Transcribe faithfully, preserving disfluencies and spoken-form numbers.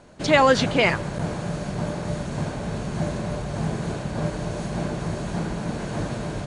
detail as you can.